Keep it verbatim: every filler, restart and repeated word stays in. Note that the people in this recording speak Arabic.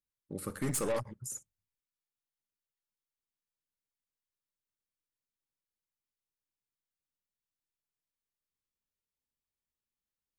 وفاكرين صلاح بس.